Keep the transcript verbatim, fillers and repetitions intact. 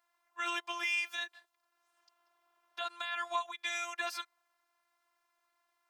Really believe that doesn't matter what we do, doesn't